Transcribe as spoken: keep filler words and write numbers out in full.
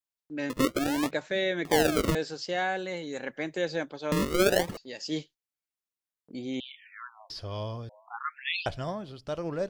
me tomé mi café, me quedé en las redes sociales y de repente ya se me pasó y así. Y eso, ¿no? Eso está regular.